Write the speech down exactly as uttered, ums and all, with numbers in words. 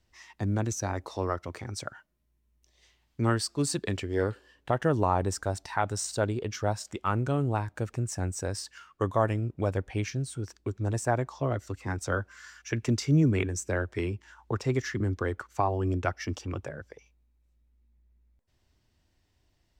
and metastatic colorectal cancer. In our exclusive interview, Doctor Lai discussed how the study addressed the ongoing lack of consensus regarding whether patients with, with metastatic colorectal cancer should continue maintenance therapy or take a treatment break following induction chemotherapy.